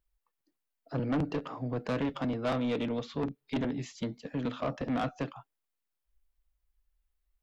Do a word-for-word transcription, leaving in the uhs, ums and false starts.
المنطق هو طريقة نظامية للوصول إلى الاستنتاج الخاطئ مع الثقة.